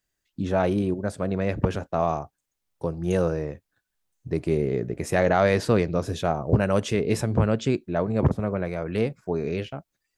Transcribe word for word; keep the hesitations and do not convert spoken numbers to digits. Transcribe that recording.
Y ya ahí, una semana y media después, ya estaba con miedo de, de que, de que sea grave eso. Y entonces ya una noche, esa misma noche, la única persona con la que hablé fue ella.